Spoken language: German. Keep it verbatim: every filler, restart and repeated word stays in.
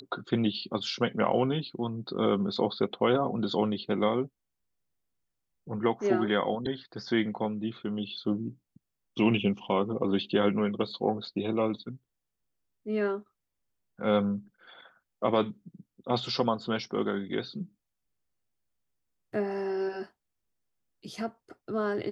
K finde ich, also schmeckt mir auch nicht und ähm, ist auch sehr teuer und ist auch nicht halal und Lockvogel Ja. ja auch nicht. Deswegen kommen die für mich so, so nicht in Frage. Also ich gehe halt nur in Restaurants, die halal sind. Ja. Ähm, aber hast du schon mal einen Smashburger gegessen? Äh, Ich habe mal